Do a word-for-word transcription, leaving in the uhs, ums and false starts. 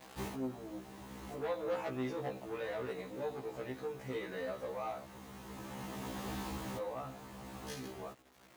กูกูว่ากูว่าทำนี้คือของกูแล้วอะไรเงี้ยกูว่ากูเป็นคนที่ทุ่มเทแล้วแต่ว่าแต่ว่าไม่รู้อะ